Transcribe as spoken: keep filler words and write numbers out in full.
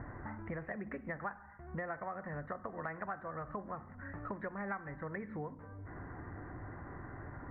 thì nó sẽ bị kích nha các bạn. Nên là các bạn có thể là chọn tốc độ đánh, các bạn chọn là không không chấm hai mươi lăm để cho nó ít xuống.